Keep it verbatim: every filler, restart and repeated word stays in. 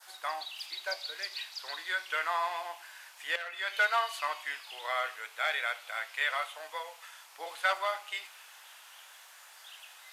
Qui t'appelait son lieutenant, fier lieutenant, sens-tu le courage d'aller l'attaquer à son bord pour savoir qui